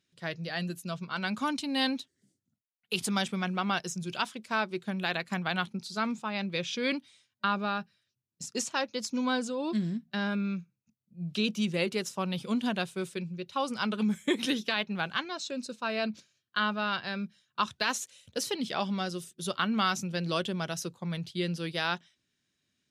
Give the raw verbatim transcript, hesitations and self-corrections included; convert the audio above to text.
Die einen sitzen auf einem anderen Kontinent. Ich zum Beispiel, meine Mama ist in Südafrika. Wir können leider kein Weihnachten zusammen feiern. Wäre schön, aber es ist halt jetzt nun mal so. Mhm. Ähm, geht die Welt jetzt von nicht unter. Dafür finden wir tausend andere Möglichkeiten, wann anders schön zu feiern. Aber ähm, auch das, das finde ich auch immer so, so anmaßend, wenn Leute mal das so kommentieren, so ja,